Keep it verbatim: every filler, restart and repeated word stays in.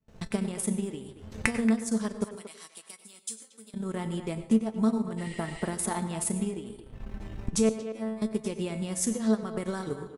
Akannya sendiri, karena Soeharto pada hakikatnya juga punya nurani dan tidak mau menentang perasaannya sendiri. Jadi kejadiannya sudah lama berlalu,